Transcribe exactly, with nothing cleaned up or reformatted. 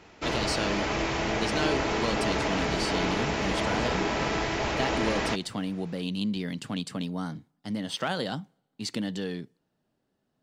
Okay, so there's no World T twenty this year in Australia. That World T twenty will be in India in twenty twenty-one. And then Australia is going to do